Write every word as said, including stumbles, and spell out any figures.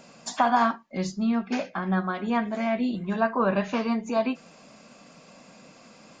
Badaezpada, ez nioke Ana Maria andreari inolako erreferentziarik jarriko.